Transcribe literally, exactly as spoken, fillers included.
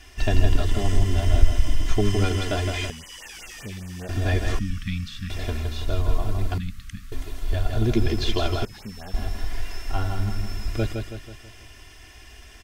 intended as one on their full rotation in about fourteen seconds, so I think I need to be yeah, a little bit slower. Um, but, but, but, but